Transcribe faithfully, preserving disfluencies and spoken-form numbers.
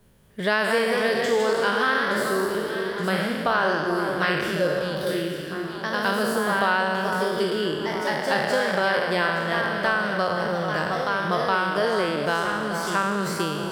ꯔꯥꯖꯦꯟꯗ꯭ꯔ ꯆꯣꯜ ꯑꯍꯥꯟꯕꯁꯨ ꯃꯍꯤꯄꯥꯜꯕꯨ ꯃꯥꯏꯊꯤꯕ ꯄꯤꯈꯤ ꯑꯃꯁꯨꯡ ꯄꯥꯜ ꯅꯤꯡꯊꯧꯗꯒꯤ ꯑꯆꯝꯕ ꯌꯥꯝꯅ ꯇꯥꯡꯕ ꯃꯑꯣꯡꯗ ꯃꯄꯥꯡꯒꯜ ꯂꯩꯕ ꯁꯥꯃꯨꯁꯤꯡ